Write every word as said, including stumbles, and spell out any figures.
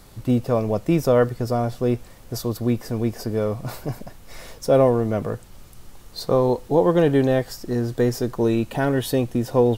detail on what these are, because honestly this was weeks and weeks ago so I don't remember. So what we're going to do next is basically countersink these holes